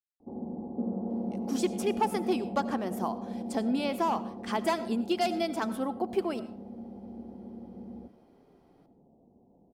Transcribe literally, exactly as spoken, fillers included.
구십칠 퍼센트에 육박하면서 전미에서 가장 인기가 있는 장소로 꼽히고 있